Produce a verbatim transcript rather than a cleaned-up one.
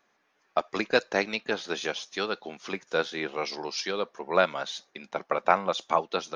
Aplica tècniques de gestió de conflictes i resolució de problemes, interpretant les pautes de